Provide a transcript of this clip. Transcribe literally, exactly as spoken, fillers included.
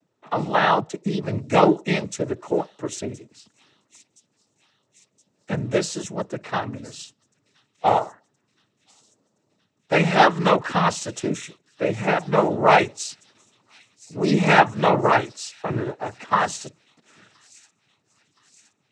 allowed to even go into the court proceedings. And this is what the communists are. They have no constitution. They have no rights. We have no rights under a constitution.